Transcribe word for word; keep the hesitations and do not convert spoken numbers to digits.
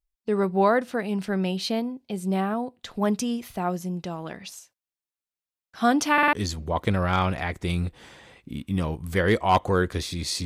The reward for information is now twenty thousand dollars. Contact is walking around acting, you know, very awkward because she's